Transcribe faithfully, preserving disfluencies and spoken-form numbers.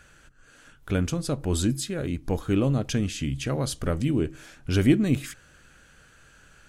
Klęcząca pozycja i pochylona część jej ciała sprawiły, że w jednej chwili